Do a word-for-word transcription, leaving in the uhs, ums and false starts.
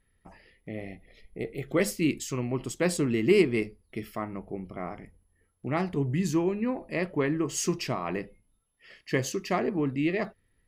Eh, e, e questi sono molto spesso le leve che fanno comprare. Un altro bisogno è quello sociale, cioè sociale vuol dire